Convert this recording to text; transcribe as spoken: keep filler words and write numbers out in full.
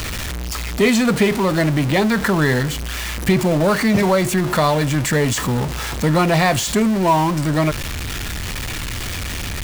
These are the people who are going to begin their careers, people working their way through college or trade school. They're going to have student loans. They're going to